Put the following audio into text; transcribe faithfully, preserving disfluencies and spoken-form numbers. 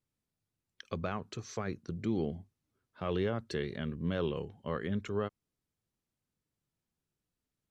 About to fight the duel, Haliate and Melo are interrupted.